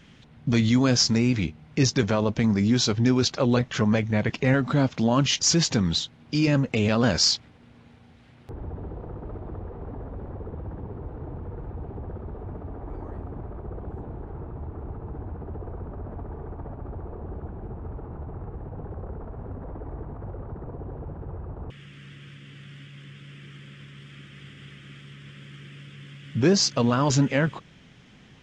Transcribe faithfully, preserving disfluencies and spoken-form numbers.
The U S Navy is developing the use of newest electromagnetic aircraft launch systems, E M A L S. This allows an aircraft